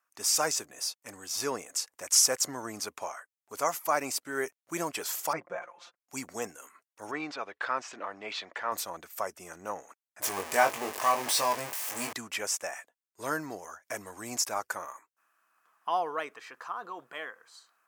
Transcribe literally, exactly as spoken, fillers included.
decisiveness, and resilience that sets Marines apart. With our fighting spirit, we don't just fight battles, we win them. Marines are the constant our nation counts on to fight the unknown. And through adaptable problem solving, we do just that. Learn more at marines dot com. All right, the Chicago Bears.